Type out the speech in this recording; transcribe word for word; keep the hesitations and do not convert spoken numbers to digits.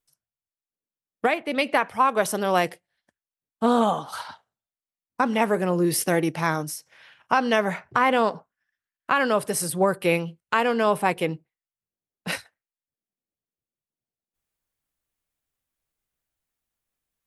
right? They make that progress and they're like, oh, I'm never going to lose thirty pounds. I'm never, I don't, I don't know if this is working. I don't know if I can.